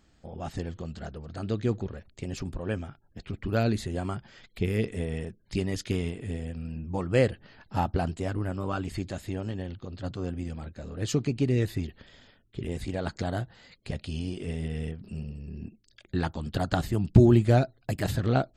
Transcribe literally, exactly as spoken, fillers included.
o va a hacer el contrato. Por tanto, ¿qué ocurre? Tienes un problema estructural y se llama que eh, tienes que eh, volver a plantear una nueva licitación en el contrato del videomarcador. ¿Eso qué quiere decir? Quiere decir a las claras que aquí eh, la contratación pública hay que hacerla